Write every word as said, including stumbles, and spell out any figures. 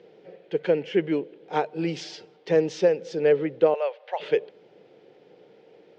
to contribute at least ten cents in every dollar of profit